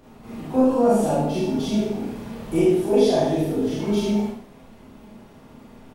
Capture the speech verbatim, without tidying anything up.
Quando lançaram o Tico Tico, ele foi chargista do Tico Tico,